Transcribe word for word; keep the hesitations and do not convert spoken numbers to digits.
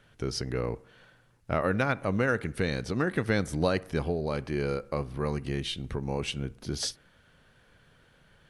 this and go, uh, or not American fans. American fans like the whole idea of relegation promotion. It just,